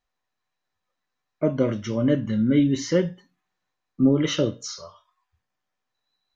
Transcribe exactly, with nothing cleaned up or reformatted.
Ad ṛjuɣ nadam ma yusa-d, ma ulac ad ṭṭseɣ.